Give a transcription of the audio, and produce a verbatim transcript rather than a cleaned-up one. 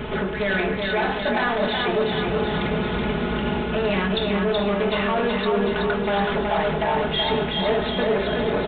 preparing just the balance sheet, and we will look at how to do a classified balance sheet.